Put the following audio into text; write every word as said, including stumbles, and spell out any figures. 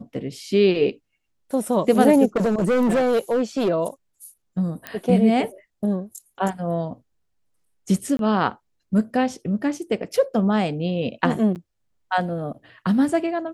ってるし、そうそう、で、まだ胸肉でも全然美味しいよ。うん。いけでるいけね、る。うん。あの、実は昔、昔っていうか、ちょっと前に、あ、うんうん。あの、甘酒が飲